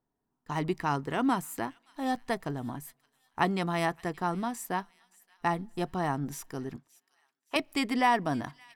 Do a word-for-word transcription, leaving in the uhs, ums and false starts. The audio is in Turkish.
Kalbi kaldıramazsa hayatta kalamaz. Annem hayatta kalmazsa ben yapayalnız kalırım. Hep dediler bana,